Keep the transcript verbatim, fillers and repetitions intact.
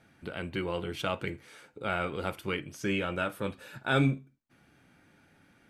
and do all their shopping. Uh, we'll have to wait and see on that front. Um,